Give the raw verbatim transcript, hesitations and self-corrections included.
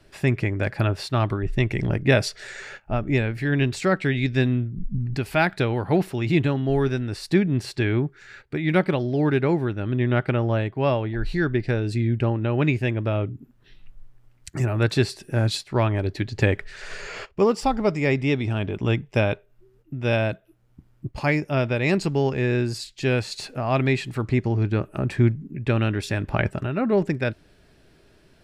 thinking, that kind of snobbery thinking. Like, yes, uh, you know, if you're an instructor, you then de facto, or hopefully, you know more than the students do, but you're not going to lord it over them, and you're not going to like, well, you're here because you don't know anything about, you know, that's just uh, just the wrong attitude to take. But let's talk about the idea behind it, like that that Py, uh, that Ansible is just automation for people who don't who don't understand Python. And I don't think that